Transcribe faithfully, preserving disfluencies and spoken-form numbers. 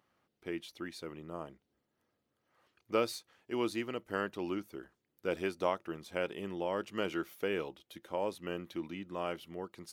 page three seventy-nine. Thus, it was even apparent to Luther that his doctrines had in large measure failed to cause men to lead lives more consistent